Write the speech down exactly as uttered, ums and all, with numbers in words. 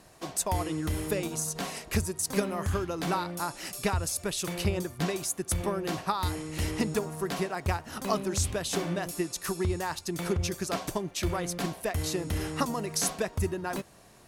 taught in your face, cause it's gonna hurt a lot. I got a special can of mace that's burning hot. And don't forget I got other special methods, Korean Ashton Kutcher, cause I puncture ice confection. I'm unexpected and I